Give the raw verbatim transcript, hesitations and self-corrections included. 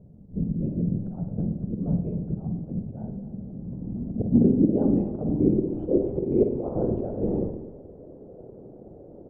दुनिया में अपनी सोच के लिए बाहर जाते हैं,